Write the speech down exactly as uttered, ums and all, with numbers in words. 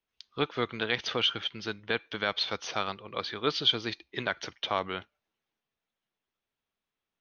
Rückwirkende Rechtsvorschriften sind wettbewerbsverzerrend und aus juristischer Sicht inakzeptabel.